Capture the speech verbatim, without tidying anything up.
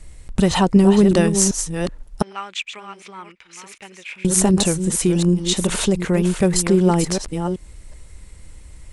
but it had no windows. A large bronze lamp suspended from the center of the ceiling shed a flickering, ghostly light.